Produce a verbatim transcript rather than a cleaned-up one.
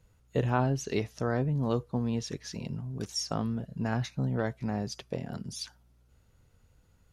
It has a thriving local music scene with some nationally recognized bands.